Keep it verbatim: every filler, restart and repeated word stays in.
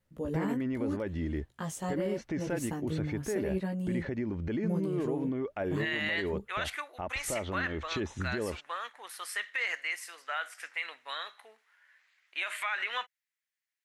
Племя не возводили. Каменистый садик у Софителя переходил в длинную ровную аллею Мариотта, обсаженную в честь сделавших.